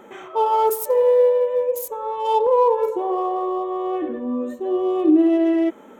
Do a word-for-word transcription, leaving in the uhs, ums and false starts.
Assim são os olhos do meu